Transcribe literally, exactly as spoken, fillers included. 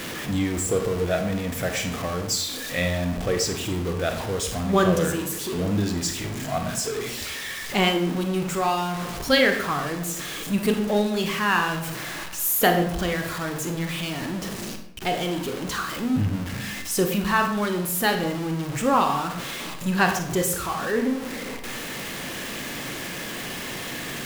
You flip over that many infection cards and place a cube of that corresponding One color. disease cube. One disease cube on that city. And when you draw player cards, you can only have seven player cards in your hand at any given time. Mm-hmm. So if you have more than seven when you draw, you have to discard.